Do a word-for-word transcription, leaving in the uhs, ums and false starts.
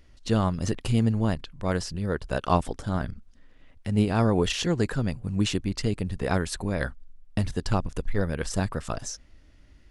Jom, as it came and went, brought us nearer to that awful time, and the hour was surely coming when we should be taken to the outer square, and to the top of the pyramid of sacrifice.